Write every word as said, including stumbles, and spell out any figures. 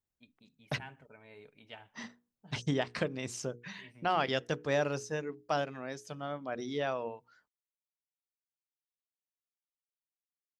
y, y, y santo remedio, y ya. Y ya con eso. Sí, sí, No, yo sí. te podía hacer un Padre Nuestro, una Ave María o